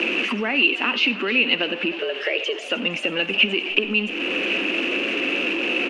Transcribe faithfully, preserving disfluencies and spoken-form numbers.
great. It's actually brilliant if other people have created something similar, because it, it means